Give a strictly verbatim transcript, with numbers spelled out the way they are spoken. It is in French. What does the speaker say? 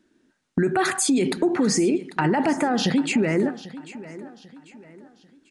Le parti est opposé à l'abattage rituel.